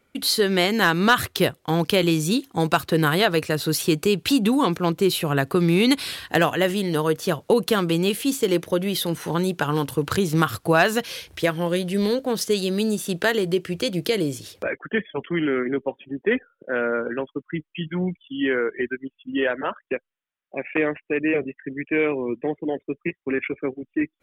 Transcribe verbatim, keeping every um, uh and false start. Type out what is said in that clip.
Une semaine à Marcq, en Calaisie, en partenariat avec la société Pidou, implantée sur la commune. Alors, la ville ne retire aucun bénéfice et les produits sont fournis par l'entreprise marquoise. Pierre-Henri Dumont, conseiller municipal et député du Calaisie. Bah, écoutez, c'est surtout une, une opportunité. Euh, l'entreprise Pidou, qui euh, est domiciliée à Marcq, a fait installer un distributeur dans son entreprise pour les chauffeurs routiers